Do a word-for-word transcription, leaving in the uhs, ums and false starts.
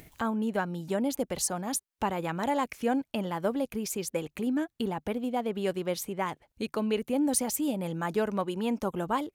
ha unido a millones de personas para llamar a la acción en la doble crisis del clima y la pérdida de biodiversidad, y convirtiéndose así en el mayor movimiento global